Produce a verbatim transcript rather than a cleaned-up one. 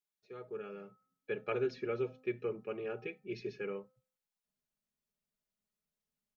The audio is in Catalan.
Una refutació acurada, per part dels filòsofs Tit Pomponi Àtic i Ciceró.